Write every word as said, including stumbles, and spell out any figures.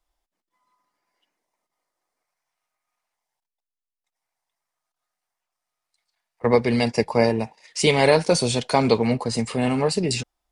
Probabilmente è quella. Sì, ma in realtà sto cercando comunque Sinfonia numero sedici.